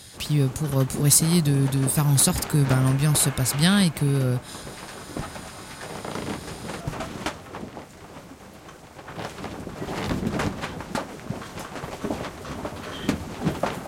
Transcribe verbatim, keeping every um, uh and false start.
Puis pour, pour essayer de, de faire en sorte que ben, l'ambiance se passe bien et que... Euh,